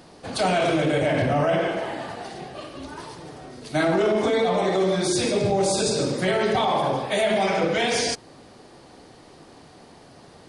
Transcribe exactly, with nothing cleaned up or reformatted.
Try not to let that happen, all right? Now, real quick, I want to go to the Singapore system. Very powerful. They have one of the best